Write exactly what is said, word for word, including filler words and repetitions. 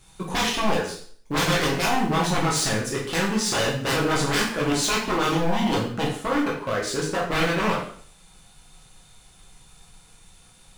The question is, whether in any reasonable sense it can be said that it was an act of a circulating medium before the crisis that brought it on.